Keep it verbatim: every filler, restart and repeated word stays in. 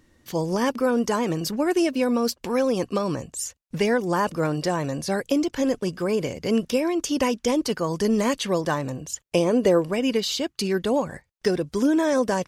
Full lab-grown diamonds worthy of your most brilliant moments. Their lab-grown diamonds are independently graded and guaranteed identical to natural diamonds. And they're ready to ship to your door. Go to Blue Nile dot